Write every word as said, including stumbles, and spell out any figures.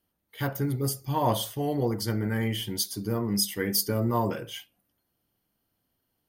Captains must pass formal examinations to demonstrate their knowledge.